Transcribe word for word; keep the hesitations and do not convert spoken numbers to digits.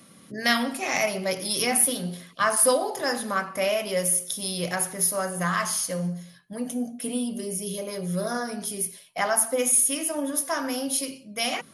Não querem, vai- e assim, as outras matérias que as pessoas acham muito incríveis e relevantes, elas precisam justamente